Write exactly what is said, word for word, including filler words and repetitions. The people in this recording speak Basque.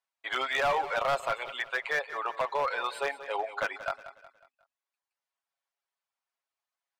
Irudi hau erraz ager liteke Europako edozein egunkaritan.